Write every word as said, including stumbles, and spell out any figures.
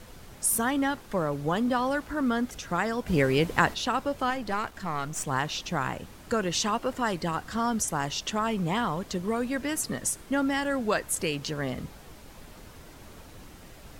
Sign up for a one dollar per month trial period at shopify.com slash try. Go to shopify.com slash try now to grow your business, no matter what stage you're in.